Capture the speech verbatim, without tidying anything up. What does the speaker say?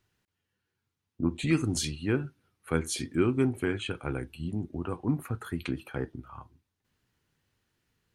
Notieren Sie hier, falls Sie irgendwelche Allergien oder Unverträglichkeiten haben.